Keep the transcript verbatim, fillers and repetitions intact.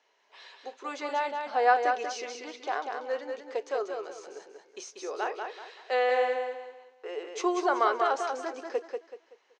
Bu projeler hayata geçirilirken bunların dikkate alınmasını istiyorlar. Ee, çoğu zaman da aslında dikkat